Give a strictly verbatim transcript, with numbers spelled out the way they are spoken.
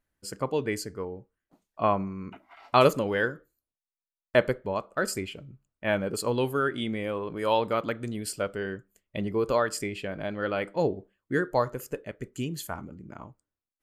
a couple of days ago, um, out of nowhere, Epic bought ArtStation. And it was all over email. We all got like the newsletter. And you go to ArtStation and we're like, oh, we're part of the Epic Games family now.